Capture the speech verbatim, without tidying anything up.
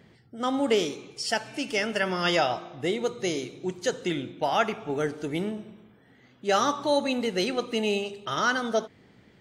നമ്മുടെ ശക്തി കേന്ദ്രമായ ദൈവത്തെ ഉച്ചത്തിൽ പാടി പുകഴ്ത്തുവിൻ. യാക്കോബിന്റെ ദൈവത്തിന് ആനന്ദ